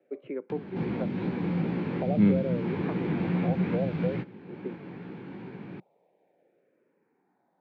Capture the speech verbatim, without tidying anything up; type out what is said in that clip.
Eu tinha pouquíssimo pra falar que eu era justamente off-bola, né?